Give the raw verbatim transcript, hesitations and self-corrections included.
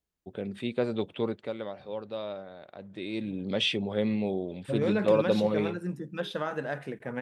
وكان في كذا دكتور اتكلم على الحوار ده، قد ايه المشي مهم ده ومفيد بيقول لك للدورة المشي كمان الدموية. لازم تتمشى بعد الاكل كمان.